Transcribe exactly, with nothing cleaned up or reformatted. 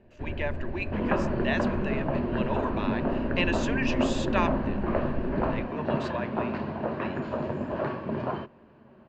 week after week, because that's what they have been won over by. And as soon as you stop them, they will most likely leave.